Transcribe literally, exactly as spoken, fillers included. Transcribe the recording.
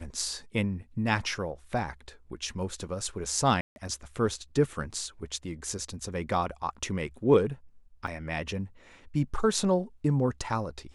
in natural fact, which most of us would assign as the first difference which the existence of a God ought to make would, I imagine, be personal immortality.